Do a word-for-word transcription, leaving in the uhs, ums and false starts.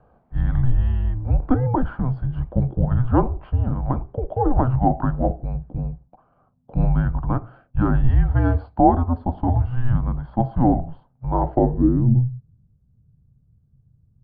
ele não tem mais chance de concorrer. Já não tinha, mas não concorre mais de igual para igual com, com, com o negro, né? E aí vem a história da sociologia, né? Dos sociólogos na favela.